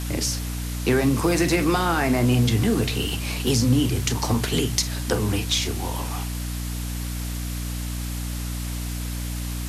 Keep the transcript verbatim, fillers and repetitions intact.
Your inquisitive mind and ingenuity is needed to complete the ritual.